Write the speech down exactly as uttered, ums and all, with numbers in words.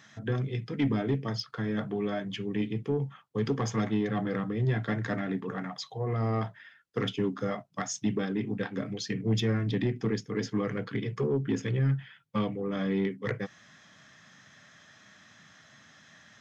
Kadang itu di Bali pas kayak bulan Juli itu, oh itu pas lagi rame-ramenya kan karena libur anak sekolah, terus juga pas di Bali udah nggak musim hujan, jadi turis-turis luar negeri itu biasanya uh, mulai berdatangan